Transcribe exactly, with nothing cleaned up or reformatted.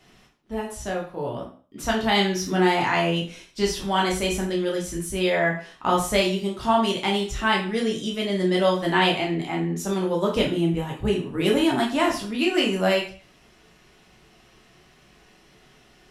That's so cool. Sometimes when I, I just want to say something really sincere, I'll say, you can call me at any time, really, even in the middle of the night. And, and someone will look at me and be like, wait, really? I'm like, yes, really? Like,